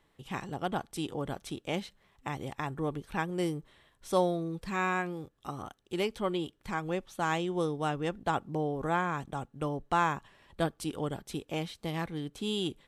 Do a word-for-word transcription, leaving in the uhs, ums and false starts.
ค่ะแล้วก็ .go.th อ่าเดี๋ยวอ่านรวมอีกครั้งหนึ่งส่งทางเอ่ออิเล็กทรอนิกส์ทางเว็บไซต์ ดับเบิลยู ดับเบิลยู ดับเบิลยู ดอท โบรา ดอท โดปา ดอท จี โอ ดอท ที เอช นะคะหรือที่